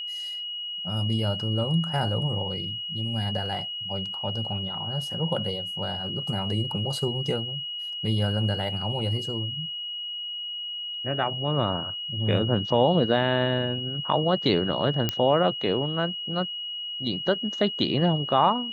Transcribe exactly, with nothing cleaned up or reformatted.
Ờ, bây giờ tôi lớn khá là lớn rồi, nhưng mà Đà Lạt hồi hồi tôi còn nhỏ nó sẽ rất là đẹp, và lúc nào đi nó cũng có sương hết trơn á. Bây giờ lên Đà Lạt không bao giờ thấy sương. Nó đông quá mà, kiểu Ừ. thành phố người ta không có chịu nổi, thành phố đó kiểu nó nó diện tích phát triển nó không có.